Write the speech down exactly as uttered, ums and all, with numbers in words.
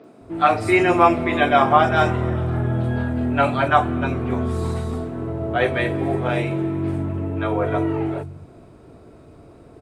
Ang sino mang pinalahanan ng anak ng Diyos ay may buhay na walang hanggan.